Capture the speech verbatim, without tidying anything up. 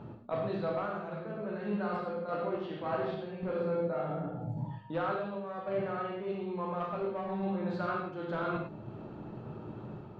अपनी ज़बान हरकत में नहीं ला सकता, कोई सिफारिश नहीं कर सकता। यालमु मा बैना अयदीहिम व मा खल्फहुम, इंसान जो चांद